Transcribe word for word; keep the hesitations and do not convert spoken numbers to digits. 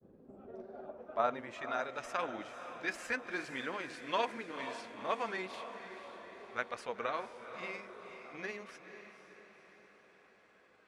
para investir na área da saúde. Desses cento e treze milhões, nove milhões novamente vai para Sobral e nenhum